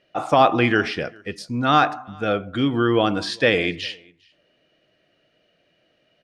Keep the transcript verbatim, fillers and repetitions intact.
thought leadership. It's not the guru on the stage